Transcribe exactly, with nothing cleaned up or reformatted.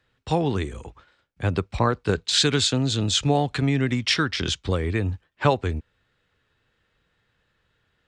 polio, and the part that citizens and small community churches played in helping.